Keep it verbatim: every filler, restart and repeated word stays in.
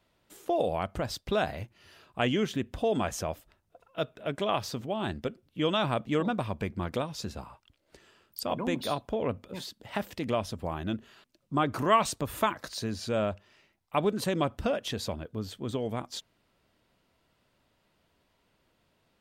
Before I press play, I usually pour myself a, a glass of wine. But you'll know how, you'll remember how big my glasses are. So I'll, big, I'll pour a yeah. hefty glass of wine. And my grasp of facts is, uh, I wouldn't say my purchase on it was, was all that.